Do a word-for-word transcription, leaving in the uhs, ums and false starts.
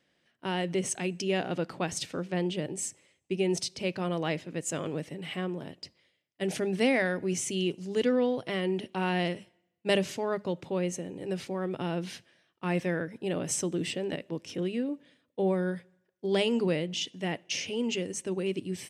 Uh, this idea of a quest for vengeance begins to take on a life of its own within Hamlet. And from there, we see literal and uh, metaphorical poison in the form of either, you know, a solution that will kill you or language that changes the way that you